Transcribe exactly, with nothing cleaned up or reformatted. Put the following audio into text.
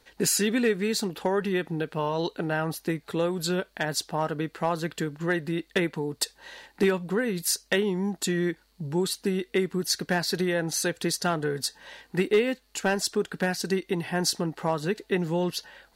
The Civil Aviation Authority of Nepal announced the closure as part of a project to upgrade the airport. The upgrades aim to boost the airport's capacity and safety standards. The Air Transport Capacity Enhancement Project involves